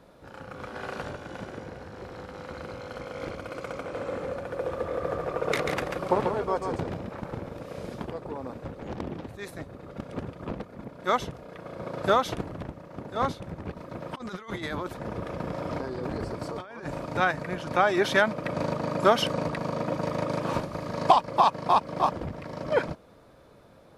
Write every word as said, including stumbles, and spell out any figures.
Ой, бачите. Как вона. Стисни. Još? Još? Još? Onda drugi je, od. Ajde, daj, nižu, daj, još jedan. Još? Ha, ha, ha, ha.